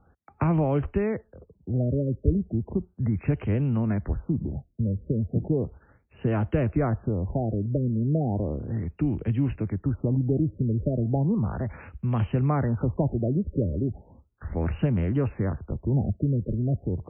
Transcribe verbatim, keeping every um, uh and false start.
A volte la Realpolitik dice che non è possibile, nel senso che se a te piace fare il bagno in mare, e tu, è giusto che tu sia liberissimo di fare il bagno in mare, ma se il mare è infestato dagli schiavi, forse è meglio se aspetti un attimo prima cerca